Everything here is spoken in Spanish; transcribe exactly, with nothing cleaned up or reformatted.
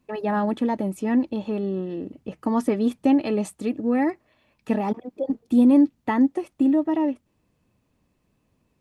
que me llama mucho la atención es el, es cómo se visten, el streetwear, que realmente tienen tanto estilo para vestir.